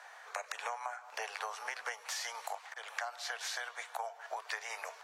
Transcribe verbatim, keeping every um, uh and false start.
papiloma del dos mil veinticinco, el cáncer cérvico uterino.